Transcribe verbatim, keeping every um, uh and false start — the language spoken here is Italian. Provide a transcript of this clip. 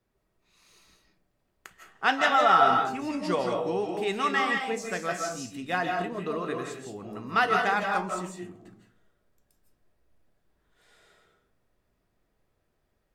Andiamo avanti, un gioco che non è in questa classifica, il primo dolore per Spawn, Mario Kart Home Circuit.